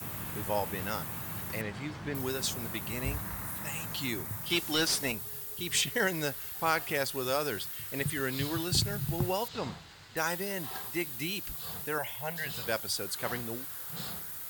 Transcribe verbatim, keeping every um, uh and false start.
we've all been on. And if you've been with us from the beginning, thank you. Keep listening. Keep sharing the podcast with others. And if you're a newer listener, well, welcome. Dive in. Dig deep. There are hundreds of episodes covering the